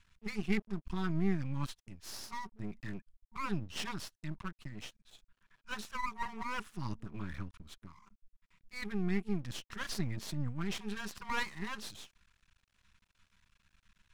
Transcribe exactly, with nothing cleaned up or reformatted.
he heaped upon me the most insulting and unjust imprecations, as though it were my fault that my health was gone, even making distressing insinuations as to my ancestry.